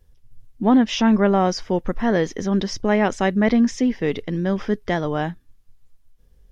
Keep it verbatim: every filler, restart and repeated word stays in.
One of Shangri-La's four propellers is on display outside Meddings Seafood in Milford, Delaware.